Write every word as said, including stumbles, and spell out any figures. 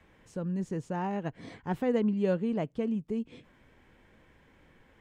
sommes nécessaires afin d'améliorer la qualité